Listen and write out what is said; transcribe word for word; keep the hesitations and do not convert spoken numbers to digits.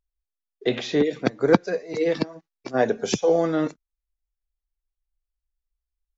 Ik seach mei grutte eagen nei de persoanen.